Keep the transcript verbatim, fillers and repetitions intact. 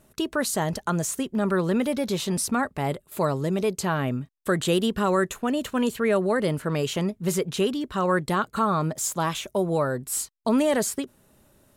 fifty percent on the Sleep Number limited edition smart bed for a limited time. For J D Power twenty twenty-three award information, visit j d power dot com slash awards. Only at a Sleep